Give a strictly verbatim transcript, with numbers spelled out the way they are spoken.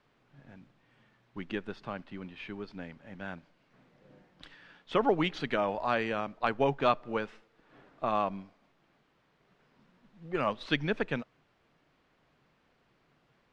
And we give this time to you in Yeshua's name. Amen. Several weeks ago, I um, I woke up with, um, you know, significant